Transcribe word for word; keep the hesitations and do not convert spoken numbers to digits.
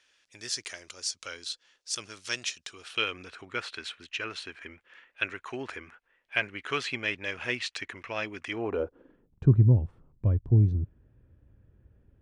In this account, I suppose, some have ventured to affirm that Augustus was jealous of him and recalled him, and because he made no haste to comply with the order, took him off by poison.